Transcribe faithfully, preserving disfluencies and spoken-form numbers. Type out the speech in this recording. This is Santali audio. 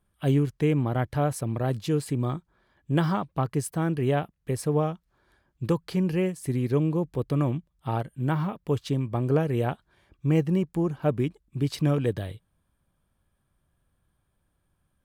ᱟᱭᱩᱨᱛᱮ ᱢᱟᱨᱟᱴᱷᱟ ᱥᱟᱢᱨᱟᱡᱽᱡᱚ ᱥᱤᱢᱟᱹ (ᱱᱟᱦᱟᱜ ᱯᱟᱠᱤᱥᱛᱷᱟᱱ ᱨᱮᱭᱟᱜ ᱯᱮᱥᱳᱣᱟ), ᱫᱚᱠᱠᱷᱤᱱ ᱨᱮ ᱥᱨᱤᱨᱚᱝᱜᱚᱯᱚᱛᱛᱚᱱᱚᱢ ᱟᱨ ᱱᱟᱦᱟᱜ ᱯᱚᱪᱷᱤᱢ ᱵᱟᱝᱞᱟ ᱨᱮᱭᱟᱜ ᱢᱮᱫᱽᱱᱤᱯᱩᱨ ᱦᱟᱹᱵᱤᱡ ᱵᱤᱪᱷᱱᱟᱹᱣ ᱞᱮᱫᱟᱭ ᱾